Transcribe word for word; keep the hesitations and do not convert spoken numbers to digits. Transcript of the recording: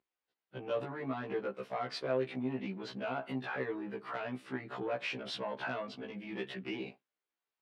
Another reminder that the Fox Valley community was not entirely the crime-free collection of small towns many viewed it to be.